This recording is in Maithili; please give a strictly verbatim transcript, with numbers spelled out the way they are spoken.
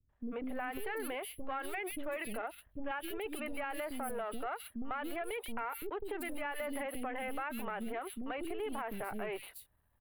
मिथिलांचल में कॉन्वेंट छोड़ कऽ प्राथमिक विद्यालय सँ लऽ कऽ माध्यमिक आ उच्च विद्यालय धरि पढ़यबाक माध्यम मैथिली भाषा अछि।